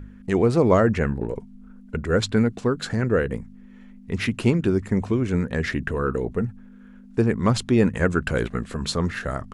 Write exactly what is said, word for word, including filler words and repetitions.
It was a large envelope, addressed in a clerk's handwriting, and she came to the conclusion, as she tore it open, that it must be an advertisement from some shop.